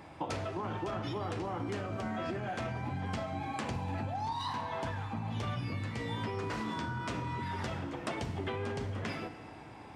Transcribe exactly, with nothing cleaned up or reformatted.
Work, work, work, work, yeah, man, yeah.